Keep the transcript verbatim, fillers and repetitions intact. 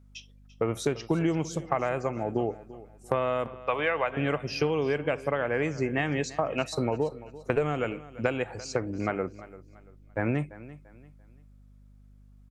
ما بيفصلش كل يوم الصبح على هذا الموضوع، فبالطبيعي وبعدين يروح الشغل ويرجع يتفرج على ريلز، ينام يصحى نفس الموضوع، فده ملل، ده اللي يحسسك بالملل، فاهمني؟